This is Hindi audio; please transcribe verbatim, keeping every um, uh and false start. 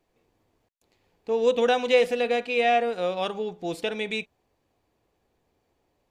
तो वो थोड़ा मुझे ऐसे लगा कि यार, और वो पोस्टर में भी